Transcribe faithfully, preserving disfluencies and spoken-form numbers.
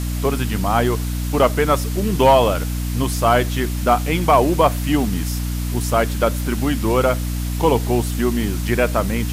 quatorze de maio, por apenas um dólar no site da Embaúba Filmes. O site da distribuidora colocou os filmes diretamente